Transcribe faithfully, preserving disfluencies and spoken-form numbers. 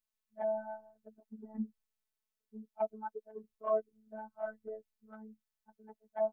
automatically stored in the hard disk, right? Automatically